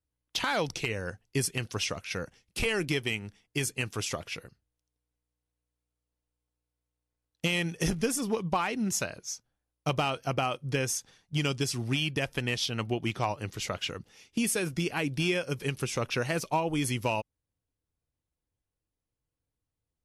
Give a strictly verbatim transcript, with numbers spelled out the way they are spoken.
childcare is infrastructure. Caregiving is infrastructure. And this is what Biden says about about this, you know, this redefinition of what we call infrastructure. He says the idea of infrastructure has always evolved